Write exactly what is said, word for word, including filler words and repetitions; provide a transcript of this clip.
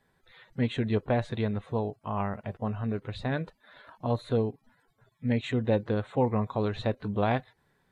Make sure the opacity and the flow are at one hundred percent. Also make sure that the foreground color is set to black.